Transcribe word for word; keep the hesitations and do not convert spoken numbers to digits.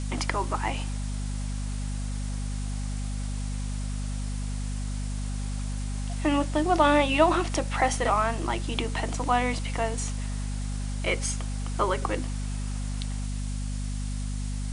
to go by. And with liquid liner, you don't have to press it on like you do pencil liners because it's a liquid.